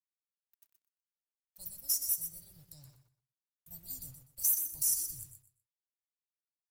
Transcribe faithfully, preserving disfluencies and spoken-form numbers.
Podemos encender el motor. Ramiro, es imposible.